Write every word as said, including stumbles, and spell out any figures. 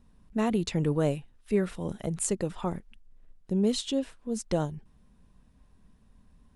Maddie turned away, fearful and sick of heart. The mischief was done.